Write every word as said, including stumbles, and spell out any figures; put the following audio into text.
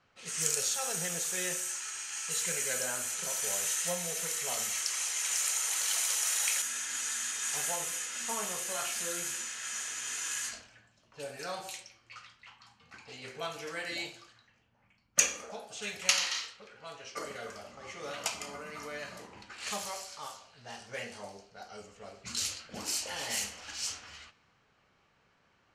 If you're in the southern hemisphere, it's going to go down clockwise. One more quick plunge. And one final flash through. Turn it off. Get your plunger ready. Pop the sink out. Put the plunger straight over. Make sure that's not anywhere. Cover up that vent hole, that overflow. And